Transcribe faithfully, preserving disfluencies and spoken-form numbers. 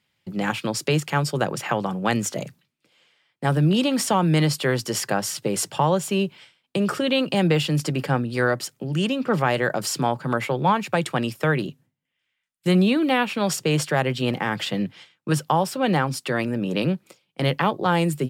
National Space Council that was held on Wednesday. Now, the meeting saw ministers discuss space policy, including ambitions to become Europe's leading provider of small commercial launch by twenty thirty. The new National Space Strategy in Action was also announced during the meeting, and it outlines the